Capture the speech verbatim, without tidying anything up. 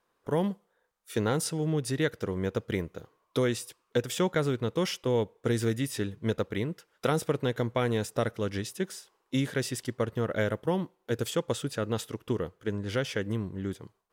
Пром — финансовому директору Метапринта. То есть это все указывает на то, что производитель Метапринт, транспортная компания Stark Logistics и их российский партнер Аэропром — это все, по сути, одна структура, принадлежащая одним людям.